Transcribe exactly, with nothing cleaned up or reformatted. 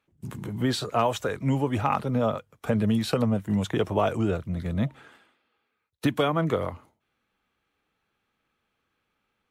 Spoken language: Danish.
vis afstand, nu hvor vi har den her pandemi, selvom at vi måske er på vej ud af den igen, ikke? Det bør man gøre.